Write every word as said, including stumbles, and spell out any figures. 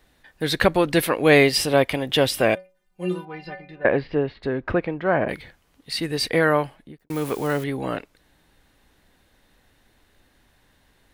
There's a couple of different ways that I can adjust that. One of the ways I can do that is just to click and drag. You see this arrow? You can move it wherever you want.